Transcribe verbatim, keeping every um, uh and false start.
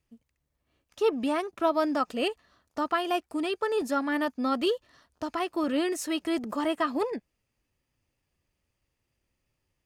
के ब्याङ्क प्रबन्धकले तपाईँलाई कुनै पनि जमानत नदिई तपाईँको ऋण स्वीकृत गरेका हुन्?